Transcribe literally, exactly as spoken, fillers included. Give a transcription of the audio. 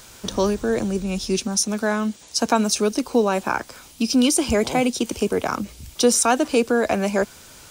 toilet paper and leaving a huge mess on the ground. So I found this really cool life hack. You can use a hair tie to keep the paper down. Just slide the paper and the hair